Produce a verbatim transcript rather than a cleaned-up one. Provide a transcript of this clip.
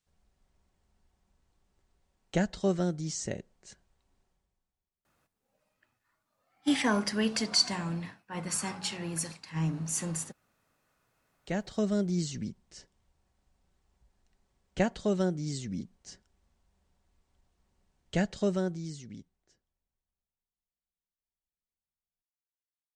quatre-vingt-dix-sept. He felt weighted down by the centuries of time since the... quatre-vingt-dix-huit. quatre-vingt-dix-huit. quatre-vingt-dix-huit.